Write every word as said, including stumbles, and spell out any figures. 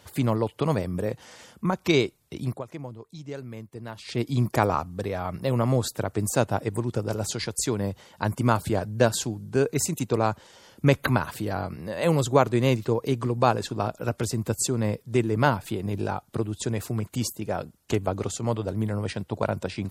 fino all'otto novembre, ma che in qualche modo idealmente nasce in Calabria. È una mostra pensata e voluta dall'associazione antimafia Da Sud e si intitola McMafia. È uno sguardo inedito e globale sulla rappresentazione delle mafie nella produzione fumettistica che va grossomodo dal millenovecentoquarantacinque